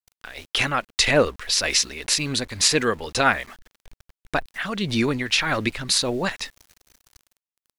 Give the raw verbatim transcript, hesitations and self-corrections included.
I cannot tell precisely. It seems a considerable time. But how did you and your child become so wet?